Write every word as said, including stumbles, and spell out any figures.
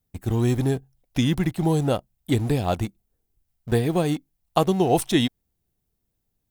മൈക്രോവേവിന് തീ പിടിക്കുമോ എന്നാ എന്റെ ആധി. ദയവായി അതൊന്ന് ഓഫ് ചെയ്യൂ.